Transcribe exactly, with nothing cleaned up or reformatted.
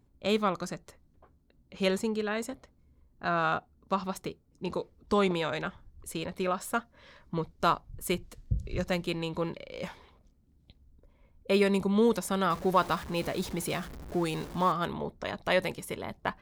ei-valkoiset helsinkiläiset ää, vahvasti niin kuin, toimijoina siinä tilassa, mutta sitten jotenkin niin kuin, ei ole niin kuin, muuta sanaa kuvata niitä ihmisiä kuin maahanmuuttajat, tai jotenkin silleen, että